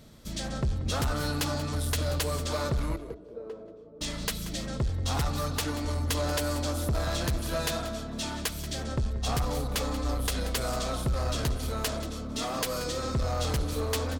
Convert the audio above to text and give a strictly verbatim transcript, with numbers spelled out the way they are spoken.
나는 너무 step up through. I'm not human, but I'm a standing giant. I hope I'm not sick, I'm a standing giant. Now I let it go.